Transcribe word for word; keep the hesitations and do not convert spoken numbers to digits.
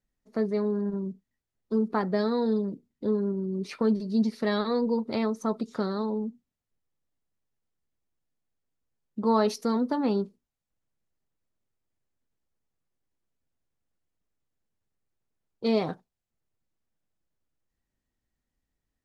fazer um, um empadão, um escondidinho de frango, é, um salpicão. Gosto, amo também. É,